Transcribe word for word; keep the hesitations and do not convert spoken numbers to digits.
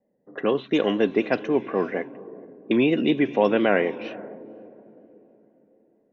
closely on the Decatur project, immediately before their marriage.